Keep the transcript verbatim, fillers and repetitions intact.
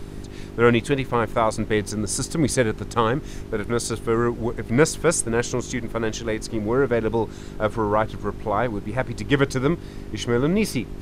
There are only twenty-five thousand beds in the system. We said at the time that if NSFAS, if NSFAS, the National Student Financial Aid Scheme, were available uh, for a right of reply, we'd be happy to give it to them. Ishmael Nisi.